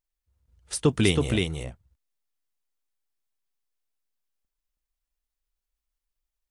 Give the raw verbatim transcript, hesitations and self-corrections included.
Вступление. Вступление.